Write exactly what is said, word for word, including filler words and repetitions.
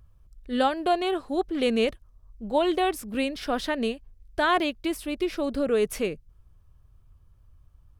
লন্ডনের হুপ লেনের Golders green শ্মশানে তাঁর একটি স্মৃতিসৌধ রয়েছে।